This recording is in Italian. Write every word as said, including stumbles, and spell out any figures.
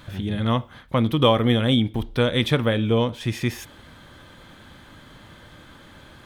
fine, no? Quando tu dormi non hai input e il cervello si si